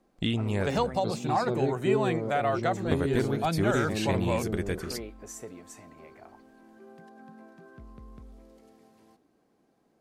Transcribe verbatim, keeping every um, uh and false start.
И нет. The Hill published an article revealing that our government is unnerved, quote-unquote,